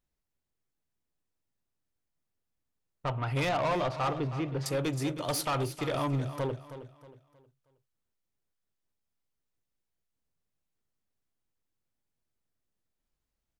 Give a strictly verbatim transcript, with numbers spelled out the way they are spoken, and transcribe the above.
طب ما هي اه الاسعار بتزيد، بس هي بتزيد اسرع بكتير قوي من الطلب.